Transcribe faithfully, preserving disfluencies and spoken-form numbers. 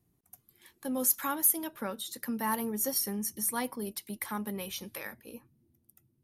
The most promising approach to combating resistance is likely to be combination therapy.